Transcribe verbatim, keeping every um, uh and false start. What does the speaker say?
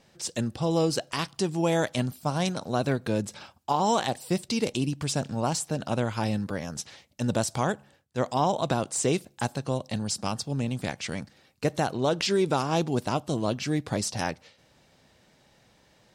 and polos, activewear, and fine leather goods, all at fifty to eighty percent less than other high-end brands. And the best part? They're all about safe, ethical, and responsible manufacturing. Get that luxury vibe without the luxury price tag.